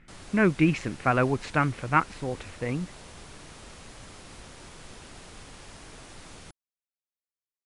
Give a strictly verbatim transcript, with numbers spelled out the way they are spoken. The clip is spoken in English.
No decent fellow would stand for that sort of thing.